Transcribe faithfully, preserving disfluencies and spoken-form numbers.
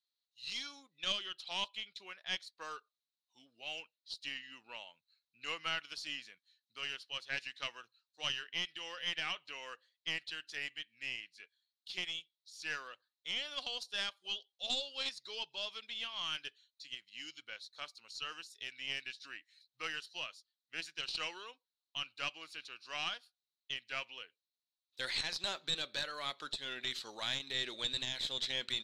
You know you're talking to an expert who won't steer you wrong, no matter the season. Billiards Plus has you covered for all your indoor and outdoor entertainment needs. Kenny, Sarah, and the whole staff will always go above and beyond to give you the best customer service in the industry. Billiards Plus. Visit their showroom on Dublin Center Drive in Dublin. There has not been a better opportunity for Ryan Day to win the national championship